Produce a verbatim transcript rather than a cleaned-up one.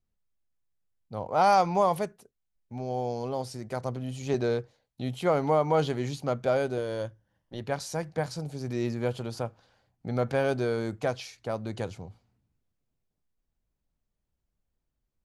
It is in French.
Non. Ah, moi, en fait, mon... là, on s'écarte un peu du sujet de du youtubeur, mais moi, moi j'avais juste ma période. euh, Mais per- c'est vrai que personne faisait des ouvertures de ça. Mais ma période euh, catch, carte de catch, moi.